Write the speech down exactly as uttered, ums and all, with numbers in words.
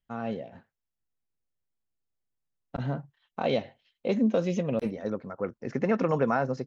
Ah, ya. Ajá. Ah, ya. Es entonces sí se me lo ya, es lo que me acuerdo. Es que tenía otro nombre más, no sé